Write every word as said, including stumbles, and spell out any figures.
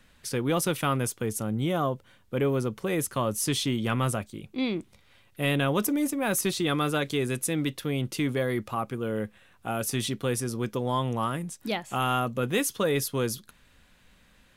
So we also found this place on Yelp, but it was a place called Sushi Yamazaki. Mm. And uh, what's amazing about Sushi Yamazaki is it's in between two very popular uh, sushi places with the long lines. Yes. Uh, but this place was